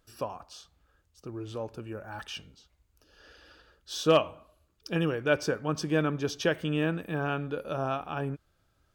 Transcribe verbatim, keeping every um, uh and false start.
thoughts. It's the result of your actions. So, anyway, that's it. Once again, I'm just checking in, and uh, I